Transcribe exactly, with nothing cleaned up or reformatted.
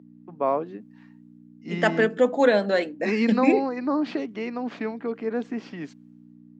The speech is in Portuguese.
do balde. E, e tá procurando ainda. E não, e não cheguei num filme que eu queira assistir.